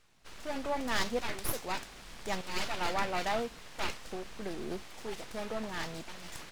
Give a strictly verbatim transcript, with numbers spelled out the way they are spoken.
เพื่อนร่วมงานที่เรารู้สึกว่าอย่างน้อยแต่ละวันเราได้ปรับทุกข์หรือคุยกับเพื่อนร่วมงานนี้บ้างไหมคะ